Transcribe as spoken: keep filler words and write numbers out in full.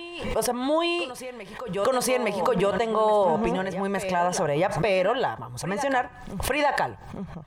O sea, muy conocida en México. Yo, conocida en México, yo tengo opiniones muy mezcladas sobre ella, pero la vamos a mencionar. Frida Kahlo.